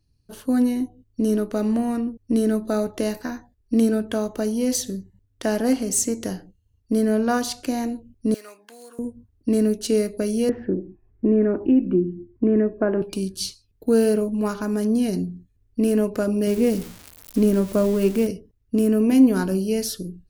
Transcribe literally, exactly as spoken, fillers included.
Pwonye, nino pa mon, nino pa oteka, nino tho pa Yecu, tarehe cita, nino loc ken, nino buru, nino cer pa Yecu, nino Idi, nino pa lutic, kwero mwaka manyien, nino pa mege, nino pa wege, nino me nywalo Yecu.